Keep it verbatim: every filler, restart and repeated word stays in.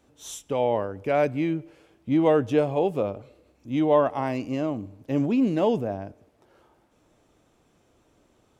star. God, you, you are Jehovah. You are I am. And we know that.